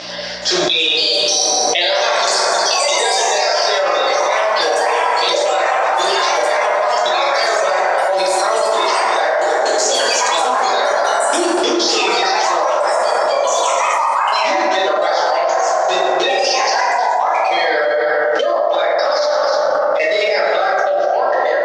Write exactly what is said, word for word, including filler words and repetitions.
to be, and I'm not just, it doesn't necessarily have to be black, bleach, or hair black, we probably black women. Usually it's from having a restaurant with benefits where there are black customers and they have black folks working there.